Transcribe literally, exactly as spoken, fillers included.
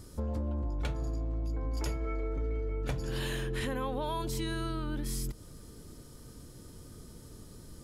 And I want you to stay.